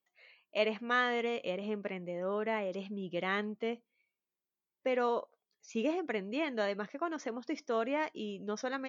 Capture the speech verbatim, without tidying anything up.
Eres madre, eres emprendedora, eres migrante, pero sigues emprendiendo. Además que conocemos tu historia y no solamente